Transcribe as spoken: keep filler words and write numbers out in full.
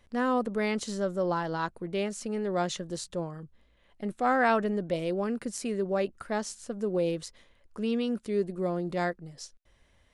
Now the branches of the lilac were dancing in the rush of the storm, and far out in the bay one could see the white crests of the waves gleaming through the growing darkness.